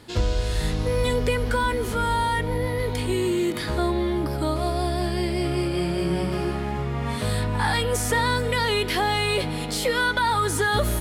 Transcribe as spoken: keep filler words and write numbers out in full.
nhưng tim con vẫn thì thầm gọi ánh sáng nơi thầy chưa bao giờ